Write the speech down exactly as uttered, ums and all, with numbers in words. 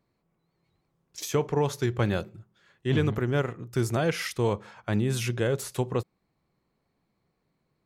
Все просто и понятно. Или, mm-hmm. например, ты знаешь, что они сжигают сто процентов